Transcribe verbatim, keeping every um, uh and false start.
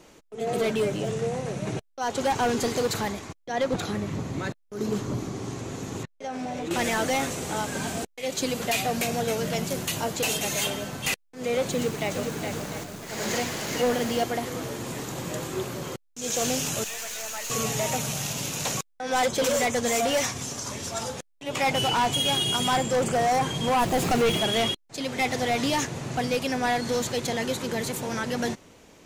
Ready हो गया तो आ चुका है। अब हम चलते कुछ खाने जा रहे कुछ खाने मोमोज खाने आ गए। चिली पोटैटो मोमोज हो गए कैंसिल। अब चिली पोटैटो ले रहे हम ले रहे चिली पोटैटो पोटैटो ऑर्डर दिया पड़ा ये चाउमीन और हमारे चिली पोटैटो। हमारे चिली पोटैटो तो रेडी है। चिली पोटैटो तो आ चुके हैं। हमारे दोस्त गया है वो आता है उसका वेट कर रहे हैं। चिली पोटैटो तो रेडी है पर लेकिन हमारा दोस्त कहीं चला गया उसके घर से फ़ोन आ गया बस